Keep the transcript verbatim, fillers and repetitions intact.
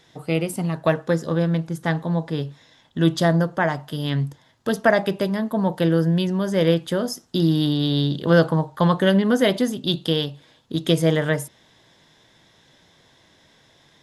mujeres en la cual pues obviamente están como que luchando para que pues para que tengan como que los mismos derechos y bueno, como, como que los mismos derechos y, y que y que se les